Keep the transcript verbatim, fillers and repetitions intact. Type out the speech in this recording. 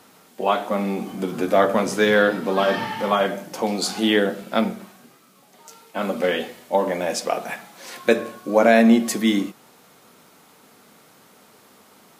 black one, the, the dark ones there, the light, the light tones here. I'm, I'm not very organized about that. But what I need to be